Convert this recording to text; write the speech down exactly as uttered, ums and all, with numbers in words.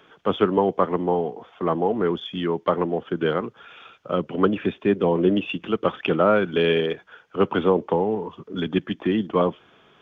pas seulement au Parlement flamand, mais aussi au Parlement fédéral, euh, pour manifester dans l'hémicycle, parce que là, les représentants, les députés, ils doivent